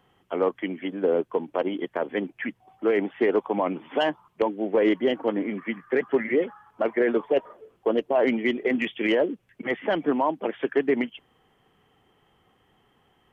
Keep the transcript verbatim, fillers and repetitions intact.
alors qu'une ville euh, comme Paris est à vingt-huit. L'O M C recommande vingt, donc vous voyez bien qu'on est une ville très polluée, malgré le fait qu'on n'est pas une ville industrielle, mais simplement parce que des multiples